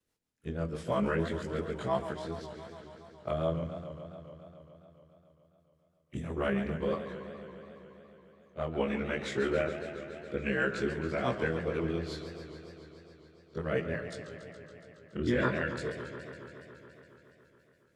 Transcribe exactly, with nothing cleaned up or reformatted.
you know, the fundraisers, the, the conferences, um, you know, writing a book, uh, wanting to make sure that the narrative was out there, but it was the right narrative. It was yeah. their narrative.